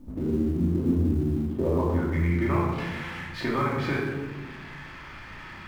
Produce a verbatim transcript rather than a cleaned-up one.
σε ολόκληρη την Ήπειρο. Σχεδόν έπεισε